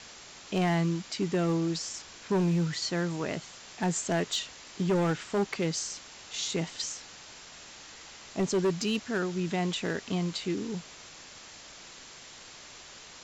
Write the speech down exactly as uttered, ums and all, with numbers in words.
and to those whom you serve with. As such, your focus shifts. And so the deeper we venture into